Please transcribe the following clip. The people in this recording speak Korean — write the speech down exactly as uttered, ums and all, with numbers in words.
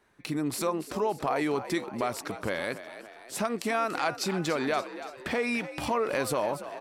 기능성 프로바이오틱 마스크팩, 상쾌한 아침 전략 페이펄에서